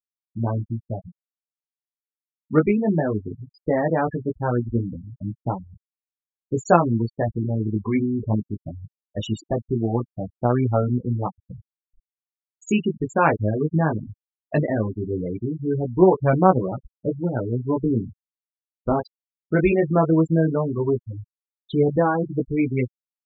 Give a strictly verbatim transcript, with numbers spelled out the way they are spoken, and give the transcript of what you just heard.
ninety-seven. Rowena Melville stared out of the carriage window and sighed. The sun was setting over the green countryside as she sped towards her Surrey home in Watford. Seated beside her was Nanny, an elderly lady who had brought her mother up as well as Rowena. But Rowena's mother was no longer with her. She had died the previous